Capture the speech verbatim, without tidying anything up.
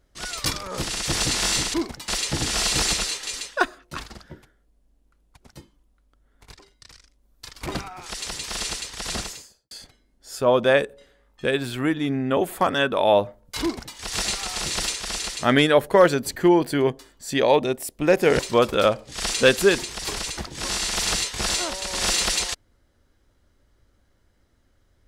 So that that is really no fun at all. I mean, of course, it's cool to see all that splatter, but uh, that's it.